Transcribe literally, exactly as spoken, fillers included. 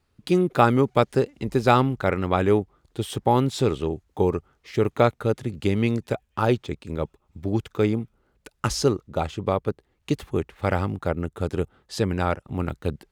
کینٛہہ کامیٚو پتہٕ، انتظام کرن والٮ۪و تہٕ سپانسرزو کوٚر شرکاء خٲطرٕ گیمنگ تہٕ آئی چیکنگ اپ بوتھ قٲئم تہٕ اصل گاشہِ باپتھ کِتھ پٲٹھۍ فراہم کرنہٕ خٲطرٕ سیمینار منعقد۔